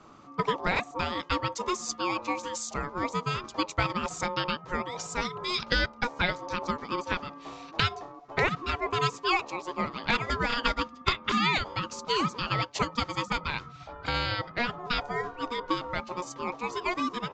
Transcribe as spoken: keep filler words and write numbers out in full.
Okay, last night I went to the Spirit Jersey Star Wars event, which by the way, Sunday Night Party signed me up a thousand times over. It was heaven. And I've never been a Spirit Jersey girl. I don't know why I got like, excuse me, I like choked up as I said that. Um, I've never really been much of a Spirit Jersey girl, and